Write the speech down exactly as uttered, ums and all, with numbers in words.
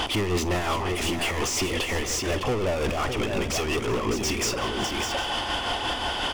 Here it is now, if you care to see it. And I pulled it out of the document and exhibited it to Roman Zisa.